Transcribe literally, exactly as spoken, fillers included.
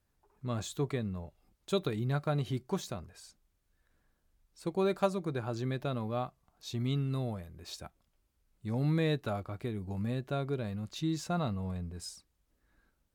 まあ首都圏のちょっと田舎に引っ越したんです。そこで家族で始めたのが市民農園でした。よんメーターかけるごメーターぐらいの小さな農園です。